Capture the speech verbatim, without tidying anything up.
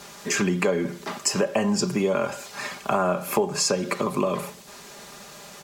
literally go to the ends of the earth uh, for the sake of love.